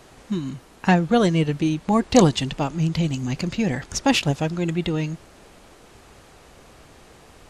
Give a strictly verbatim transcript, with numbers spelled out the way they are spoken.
Hmm, I really need to be more diligent about maintaining my computer, especially if I'm going to be doing